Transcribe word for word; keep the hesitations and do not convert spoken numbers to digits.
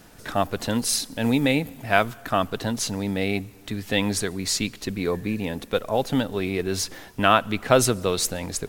competence, and we may have competence and we may do things that we seek to be obedient, but ultimately it is not because of those things that